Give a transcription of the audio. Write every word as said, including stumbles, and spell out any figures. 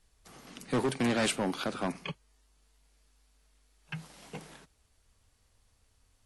Heel goed, meneer Rijsbrand. Gaat er gang.